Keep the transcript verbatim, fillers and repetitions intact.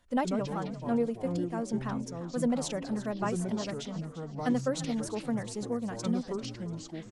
The Nightingale Fund, now nearly fifty thousand pounds, was administered under her advice and direction, and the first training school for nurses organized and opened.